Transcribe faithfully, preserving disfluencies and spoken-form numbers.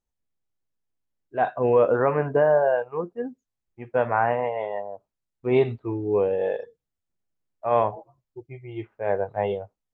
لا، هو الرامن ده نودلز، يبقى معاه بيض و اه وفي بيف فعلا، ايوه.